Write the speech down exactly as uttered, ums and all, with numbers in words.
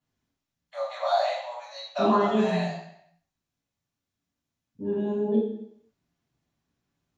क्योंकि भाई मूवी देखता हूँ ना तुम्हारी मैं। हम्म,